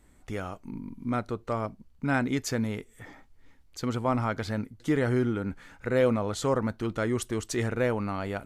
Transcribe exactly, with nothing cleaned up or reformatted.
Ja mä tota, näen itseni semmoisen vanha-aikaisen kirjahyllyn reunalle, sormet yltää just just siihen reunaan ja